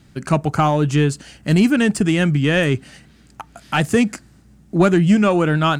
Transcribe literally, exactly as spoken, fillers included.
a couple colleges, and even into the N B A. I think whether you know it or not,